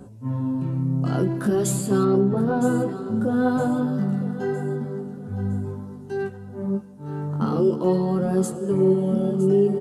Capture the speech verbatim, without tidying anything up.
Pagkasama ka, ang oras lumitaw,